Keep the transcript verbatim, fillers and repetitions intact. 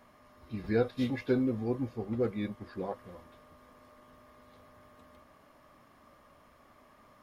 Die Wertgegenstände wurden vorübergehend beschlagnahmt.